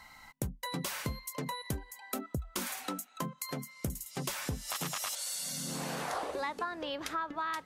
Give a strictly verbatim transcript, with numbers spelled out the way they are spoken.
และตอนนี้ภาพวาด